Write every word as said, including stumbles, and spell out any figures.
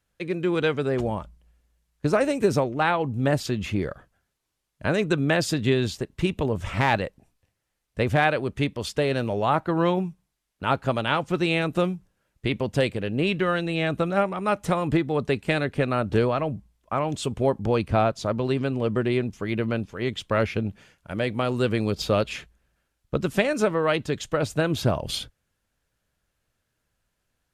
They can do whatever they want. Because I think there's a loud message here. I think the message is that people have had it. They've had it with people staying in the locker room, not coming out for the anthem, people taking a knee during the anthem. Now, I'm not telling people what they can or cannot do. I don't I don't support boycotts. I believe in liberty and freedom and free expression. I make my living with such. But the fans have a right to express themselves.